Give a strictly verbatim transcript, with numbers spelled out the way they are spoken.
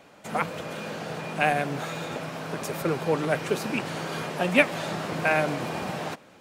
Um, it's a film called Electricity, and yep, um,